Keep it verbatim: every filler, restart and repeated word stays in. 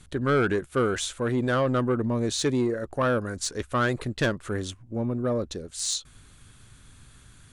demurred at first, for he now numbered among his city acquirements a fine contempt for his woman relatives.